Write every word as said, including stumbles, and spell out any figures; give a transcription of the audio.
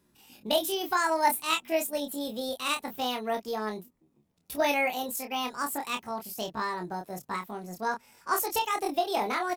Make sure you follow us at Chris Lee T V, at The Fan Rookie on Twitter, Instagram, also at Culture State Pod on both those platforms as well. Also, check out the video. Not only